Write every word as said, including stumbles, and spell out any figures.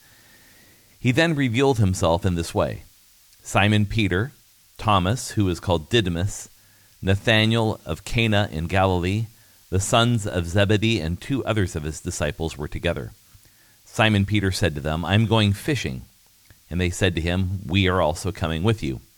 He then revealed himself in this way: Simon Peter, Thomas, who is called Didymus, Nathanael of Cana in Galilee, the sons of Zebedee, and two others of his disciples were together. Simon Peter said to them, "I am going fishing." And they said to him, "We are also coming with you."